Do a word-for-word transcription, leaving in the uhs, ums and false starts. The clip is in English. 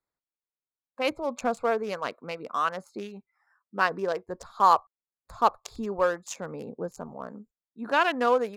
Faithful, trustworthy, and, like, maybe honesty might be, like, the top top keywords for me with someone. You gotta know that you